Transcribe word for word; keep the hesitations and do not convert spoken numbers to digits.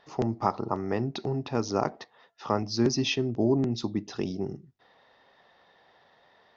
Vom Parlament untersagt, französischen Boden zu betreten.